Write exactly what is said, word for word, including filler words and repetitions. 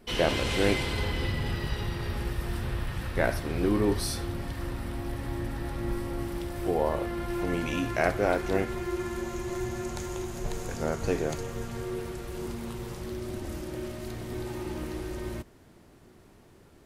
Got my drink. Got some noodles for for me to eat after I drink. And I'll take a